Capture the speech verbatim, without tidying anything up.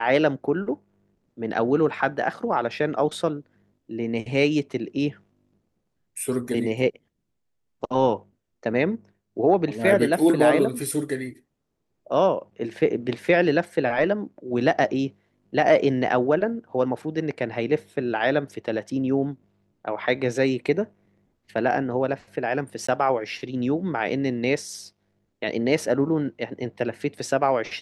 العالم كله من اوله لحد اخره علشان اوصل لنهاية الايه، سور الجليد. لنهاية اه تمام. وهو يعني بالفعل لف بتقول برضه ان العالم. في سور جليد. اه الف... بالفعل لف العالم ولقى ايه، لقى ان اولا هو المفروض ان كان هيلف العالم في ثلاثين يوم او حاجة زي كده، فلقى ان هو لف العالم في سبعة وعشرين يوم، مع ان الناس يعني الناس قالوا له إن- انت لفيت في سبعة وعشرين